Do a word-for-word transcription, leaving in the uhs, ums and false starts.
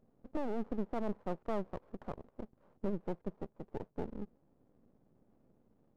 meningen, fordi så er man friskere i folks hukommelse, men hvis jeg skal sætte sig til at stemme.